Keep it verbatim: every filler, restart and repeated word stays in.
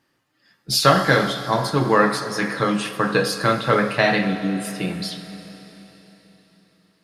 Starkovs also works as a coach for Desconto Academy youth teams.